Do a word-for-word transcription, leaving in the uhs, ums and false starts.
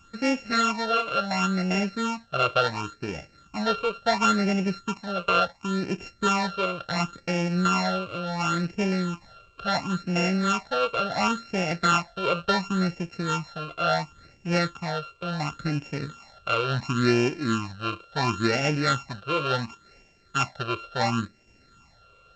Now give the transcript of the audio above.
This narrative around the measure of our fear. And this is program we're going to be speaking about the explosion of a male lion killing partners men record, and also about the abysmal situation of workers in that country. Our interview is with Fawzia Elias, the brilliant activist from